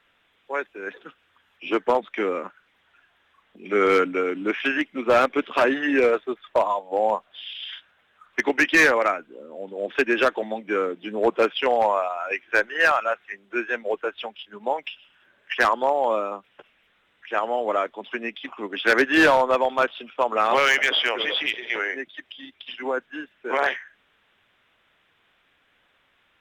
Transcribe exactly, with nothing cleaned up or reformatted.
Ouais, c'est... je pense que le, le, le physique nous a un peu trahis euh, ce soir. Bon, c'est compliqué, voilà. On, on sait déjà qu'on manque de, d'une rotation euh, avec Samir. Là, c'est une deuxième rotation qui nous manque. Clairement, euh, clairement, voilà, contre une équipe, je l'avais dit en avant-match, il me semble. Hein, oui, oui, bien sûr. Si, si, si, oui. Une équipe qui, qui joue à dix. Ouais.